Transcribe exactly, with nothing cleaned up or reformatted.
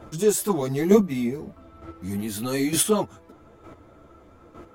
Рождество не любил. Я не знаю и сам.